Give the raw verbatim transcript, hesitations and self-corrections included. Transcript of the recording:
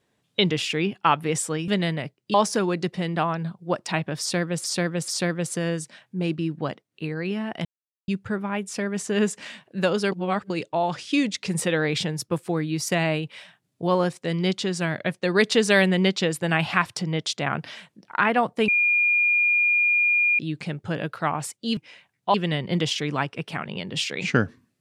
industry, obviously. Even in a, also would depend on what type of service, service, services, maybe what area and you provide services. Those are probably all huge considerations before you say, well, if the niches are, if the riches are in the niches, then I have to niche down. I don't think you can put across even, even an industry like accounting industry. Sure.